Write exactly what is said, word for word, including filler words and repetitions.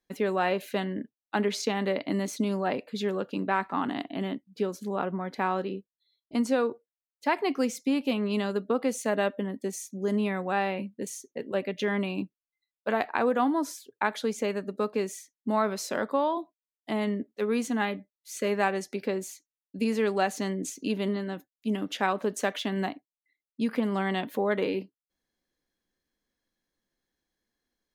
with your life and understand it in this new light because you're looking back on it and it deals with a lot of mortality. And so technically speaking, you know, the book is set up in this linear way, this like a journey. But I, I would almost actually say that the book is more of a circle. And the reason I say that is because these are lessons, even in the, you know, childhood section, that you can learn at forty.